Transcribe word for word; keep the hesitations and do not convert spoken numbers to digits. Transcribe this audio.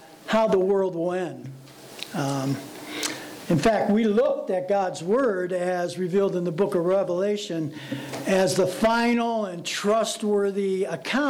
how the world will end. Um, in fact, we looked at God's Word as revealed in the book of Revelation as the final and trustworthy account